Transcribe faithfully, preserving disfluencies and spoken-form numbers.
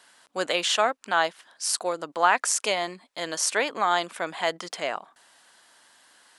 With a sharp knife, score the black skin in a straight line from head to tail.